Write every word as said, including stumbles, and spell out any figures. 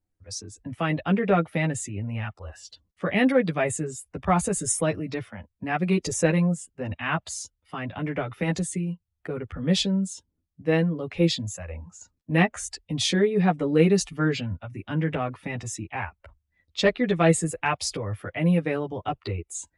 services and find Underdog Fantasy in the app list. For Android devices, the process is slightly different. Navigate to Settings, then Apps, find Underdog Fantasy, go to Permissions, then Location Settings. Next, ensure you have the latest version of the Underdog Fantasy app. Check your device's app store for any available updates